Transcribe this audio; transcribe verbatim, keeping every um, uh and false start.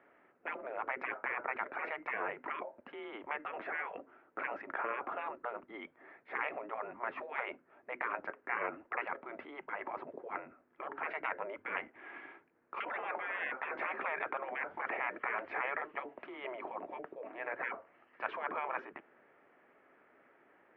นอกเหนือไปจากการประหยัดค่าใช้จ่ายเพราะที่ไม่ต้องเช่าคลังสินค้าเพิ่มเติมอีกใช้หุ่นยนต์มาช่วยในการจัดการประหยัดพื้นที่ไปพอสมควรลดค่าใช้จ่ายตัวนี้ไปเขาประเมินว่าการใช้เครนอัตโนมัติมาแทนการใช้รถยกที่มีคนควบคุมเนี่ยนะครับจะช่วยเพิ่มประสิทธิ